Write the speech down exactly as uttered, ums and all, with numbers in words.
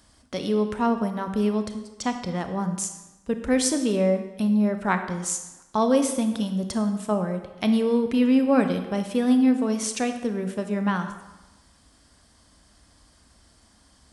that you will probably not be able to detect it at once. But persevere in your practice, always thinking the tone forward, and you will be rewarded by feeling your voice strike the roof of your mouth.